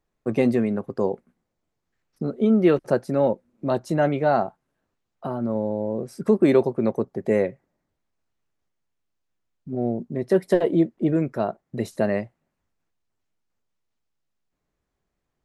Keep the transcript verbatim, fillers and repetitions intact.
原住民のことを。そのインディオたちの街並みが、あのーすごく色濃く残ってて、もうめちゃくちゃ異、異文化でしたね。